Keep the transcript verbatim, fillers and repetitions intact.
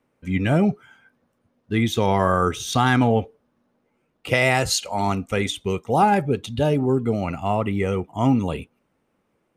you know, these are simulcast on Facebook Live, but today we're going audio only.